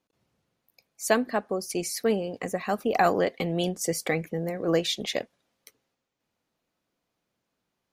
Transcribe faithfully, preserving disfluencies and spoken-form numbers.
Some couples see swinging as a healthy outlet and means to strengthen their relationship.